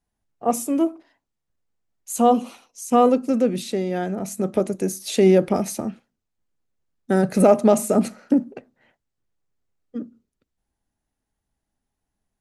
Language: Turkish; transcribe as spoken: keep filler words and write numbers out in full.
Aslında sağ, sağlıklı da bir şey yani aslında patates şey yaparsan. Ha, kızartmazsan.